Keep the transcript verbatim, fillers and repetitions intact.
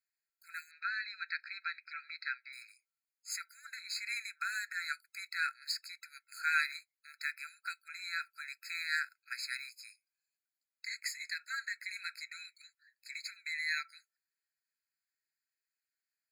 kuna umbali wa takriban kilomita mbili. Sekunde ishirini baada ya kupita msikiti wa Bukhari, mtageuka kulia kuelekea mashariki. Teksi itapanda kilima kidogo kilicho mbele yako.